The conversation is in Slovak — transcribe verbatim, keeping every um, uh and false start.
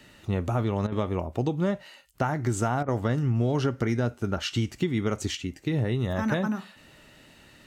nebavilo, nebavilo a podobne, tak zároveň môže pridať teda štítky, vybrať si štítky, hej, nejaké. Áno, áno.